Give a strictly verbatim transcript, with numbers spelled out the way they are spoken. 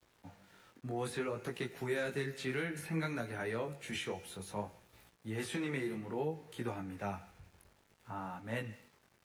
무엇을 어떻게 구해야 될지를 생각나게 하여 주시옵소서. 예수님의 이름으로 기도합니다. 아멘.